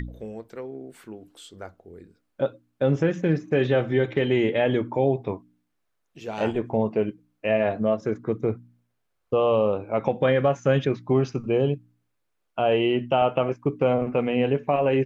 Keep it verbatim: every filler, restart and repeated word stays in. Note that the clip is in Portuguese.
contra o fluxo da coisa. Eu, eu não sei se você já viu aquele Hélio Couto. Já. Hélio Couto, ele- é, nossa, eu escuto, tô, acompanho bastante os cursos dele. Aí tá, tava escutando também, ele fala isso.